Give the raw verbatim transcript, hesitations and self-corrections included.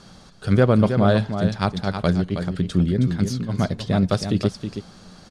Können wir aber nochmal noch den Tattag quasi rekapitulieren? Kannst du nochmal erklären, was wirklich